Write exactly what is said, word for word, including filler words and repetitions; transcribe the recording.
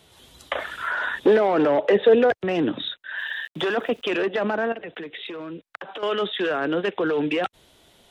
No, no, eso es lo de menos. Yo lo que quiero es llamar a la reflexión a todos los ciudadanos de Colombia